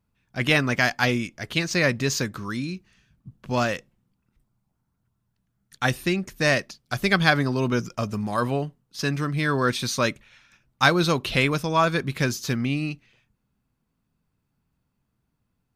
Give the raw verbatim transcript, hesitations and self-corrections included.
again, like I, I, I can't say I disagree, but I think that I think I'm having a little bit of the Marvel syndrome here, where it's just like I was okay with a lot of it because to me,